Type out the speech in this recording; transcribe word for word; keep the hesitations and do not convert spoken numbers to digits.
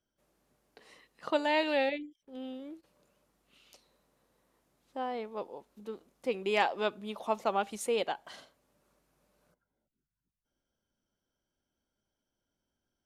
คนแรกเลยอืมใช่แบบดูเจ๋งดีอะแบบมีความสามารถพิเศษอะ